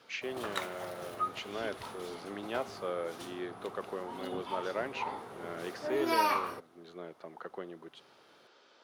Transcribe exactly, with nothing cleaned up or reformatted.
Общение начинает заменяться, и то, какое мы его знали раньше, э, Excel, не знаю, там какой-нибудь